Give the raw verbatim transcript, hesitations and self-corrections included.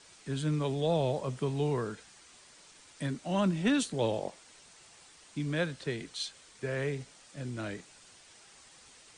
is in the law of the Lord, and on his law he meditates day and night.